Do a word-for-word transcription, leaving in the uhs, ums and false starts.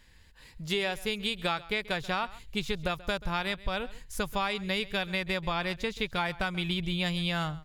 जे असें गी गाह्कै कशा किश दफतर थाह्‌रें पर सफाई नेईं करने दे बारे च शिकायतां मिली दियां हियां।